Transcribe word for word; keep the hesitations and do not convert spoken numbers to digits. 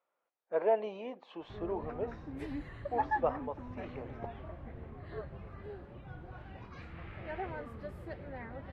Rran-iyi-d s usrugmes ur tfehmeḍ tigert. The other one's just sitting there.